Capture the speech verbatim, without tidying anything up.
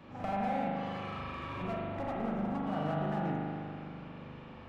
Amen. Các bạn có sao mắc là làm thế nào nhỉ?